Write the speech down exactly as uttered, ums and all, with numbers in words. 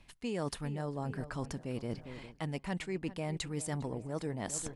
Fields were no longer cultivated, and the country began to resemble a wilderness.